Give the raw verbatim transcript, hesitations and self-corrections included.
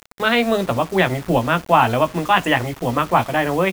ไม่ให้มึงแต่ว่ากูอยากมีผัวมากกว่าแล้วว่ามึงก็อาจจะอยากมีผัวมากกว่าก็ได้นะเว้ย